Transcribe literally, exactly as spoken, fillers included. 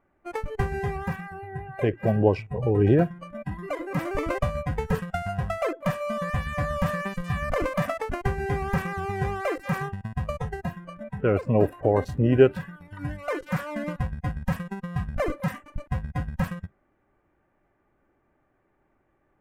Tek bomboş mu orayı? There's no force needed.